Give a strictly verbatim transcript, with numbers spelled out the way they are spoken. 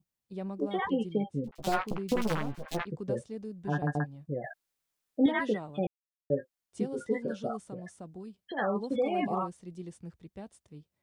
Я могла определить, откуда идет кровь и куда следует бежать мне. Я бежала. Тело словно жило само собой, ловко лавируя среди лесных препятствий,